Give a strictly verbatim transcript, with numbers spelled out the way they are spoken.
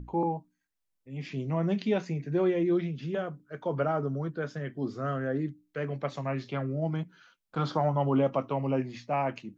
ficou, enfim, não é nem que assim, entendeu? E aí hoje em dia é cobrado muito essa inclusão, e aí pega um personagem que é um homem, transforma numa mulher para ter uma mulher de destaque,